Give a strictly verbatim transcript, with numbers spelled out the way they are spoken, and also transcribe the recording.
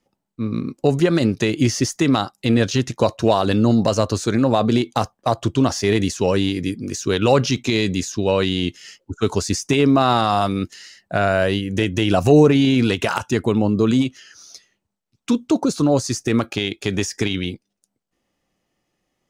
mh, ovviamente il sistema energetico attuale non basato su rinnovabili ha, ha tutta una serie di, suoi, di, di sue logiche, di suoi, il suo ecosistema, mh, eh, dei, dei lavori legati a quel mondo lì. Tutto questo nuovo sistema che, che descrivi,